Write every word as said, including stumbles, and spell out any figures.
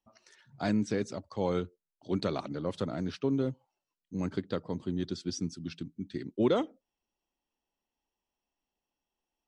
einen Sales-Up-Call runterladen. Der läuft dann eine Stunde und man kriegt da komprimiertes Wissen zu bestimmten Themen. Oder?